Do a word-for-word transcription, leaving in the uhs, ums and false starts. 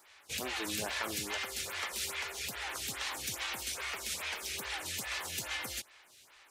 الحمد لله الحمد لله.